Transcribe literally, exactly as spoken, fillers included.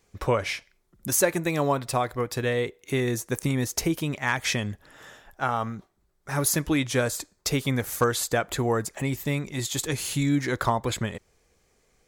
push. The second thing I wanted to talk about today is the theme is taking action. Um, how simply just taking the first step towards anything is just a huge accomplishment.